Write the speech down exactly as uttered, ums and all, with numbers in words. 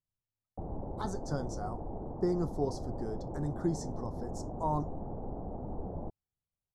As it turns out, being a force for good and increasing profits aren't